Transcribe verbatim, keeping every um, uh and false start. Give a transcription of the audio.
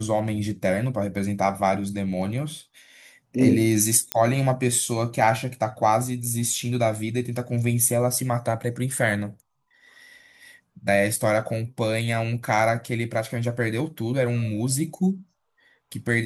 homens de terno para representar vários demônios. Hum. Eles escolhem uma pessoa que acha que tá quase desistindo da vida e tenta convencer ela a se matar pra ir pro inferno. Daí a história acompanha um cara que ele praticamente já perdeu tudo, era um músico que perdeu